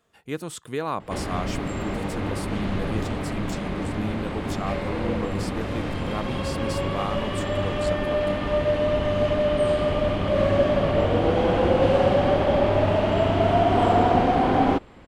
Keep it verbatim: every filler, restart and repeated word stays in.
Je to skvělá pasáž, pokud chcete svým nevěřícím příbuzným nebo přátelům vysvětlit pravý smysl Vánoc rok za rokem.